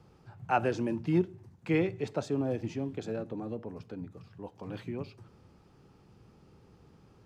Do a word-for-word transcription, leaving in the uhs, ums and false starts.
a desmentir que esta sea una decisión que se haya tomado por los técnicos. Los colegios